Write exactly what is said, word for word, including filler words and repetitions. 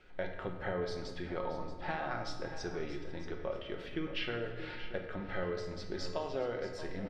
at comparisons to your own past, that's the way you think about your future, at comparisons with others, it's the